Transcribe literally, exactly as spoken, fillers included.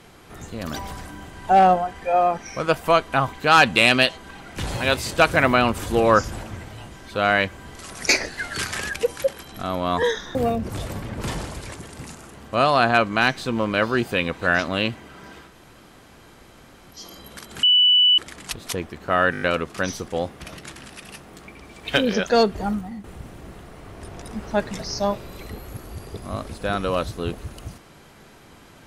Damn it. Oh my gosh. What the fuck? Oh, god damn it. I got stuck under my own floor. Sorry. Oh well. Well. Well, I have maximum everything apparently. Just take the card out of principle. There's a gold gun there. I'm fucking assault. Well, it's down to us, Luke.